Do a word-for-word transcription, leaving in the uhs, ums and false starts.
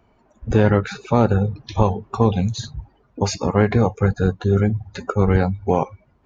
Derrek's father, Paul Collins, was a radio operator during the Korean War.